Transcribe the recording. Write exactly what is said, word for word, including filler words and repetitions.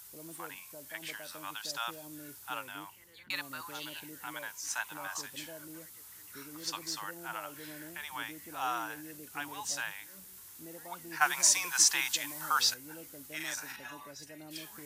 चलो मैं चलता हूँ, बताता हूँ कि कैसे हमने इसकी आईडी बनाई है। क्लिक ओपन कर लिया, ठीक है। ये देखो दूसरे मोबाइल पे मैंने वीडियो चलाई है, ये देखो मेरे पास मेरे पास having seen the stage in person is